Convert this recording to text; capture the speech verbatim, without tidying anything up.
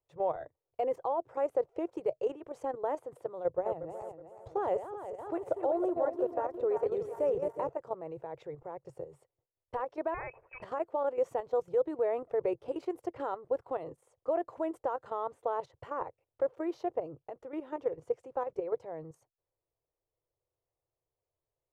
more. And it's all priced at fifty to eighty percent less than similar brands. Plus, Quince only works with factories that use safe and ethical manufacturing practices. Pack your bag. High-quality essentials you'll be wearing for vacations to come with Quince. Go to quince.com slash pack for free shipping and three hundred sixty-five day returns.